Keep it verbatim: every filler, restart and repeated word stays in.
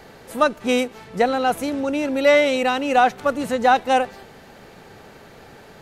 इस वक्त की जनरल नसीम मुनीर मिले ईरानी राष्ट्रपति से जाकर